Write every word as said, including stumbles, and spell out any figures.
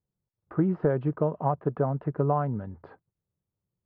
Presurgical orthodontic alignment.